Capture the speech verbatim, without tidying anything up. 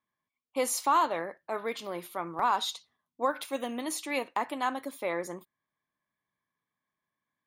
His father, originally from Rasht, worked for the Ministry of Economic Affairs and